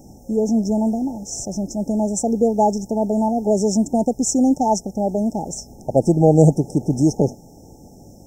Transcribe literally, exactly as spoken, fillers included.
E hoje em dia não dá mais. A gente não tem mais essa liberdade de tomar banho na lagoa. Às vezes a gente põe até piscina em casa para tomar banho em casa. A partir do momento que tu diz para